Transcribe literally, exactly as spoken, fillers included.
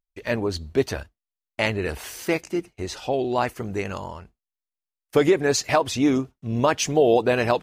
and was bitter, and it affected his whole life from then on. Forgiveness helps you much more than it helps